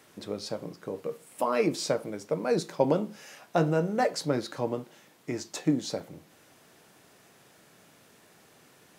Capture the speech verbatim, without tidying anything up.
into a seventh chord, but five seven is the most common, and the next most common is two seven.